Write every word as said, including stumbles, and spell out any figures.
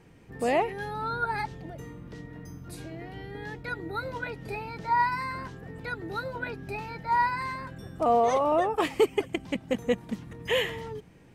Where? To, to the movie theater. The movie theater. Oh.